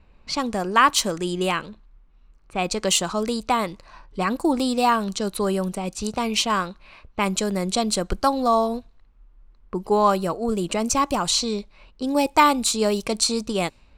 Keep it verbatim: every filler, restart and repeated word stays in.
上的拉扯力量。在这个时候立蛋，两股力量就作用在鸡蛋上，蛋就能站着不动咯。不过有物理专家表示，因为蛋只有一个支点，